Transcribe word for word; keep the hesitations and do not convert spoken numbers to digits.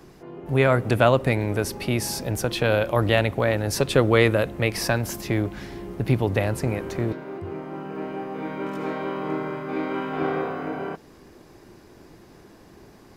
We are developing this piece in such an organic way and in such a way that makes sense to the people dancing it too.